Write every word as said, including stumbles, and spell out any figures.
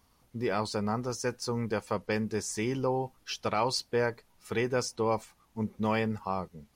Die Auseinandersetzungen der Verbände Seelow, Strausberg, Fredersdorf und Neuenhagen.